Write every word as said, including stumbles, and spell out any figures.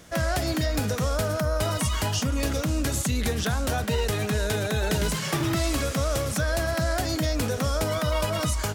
Mеңді қыз, жүрегіңді сүйген жанға беріңіз.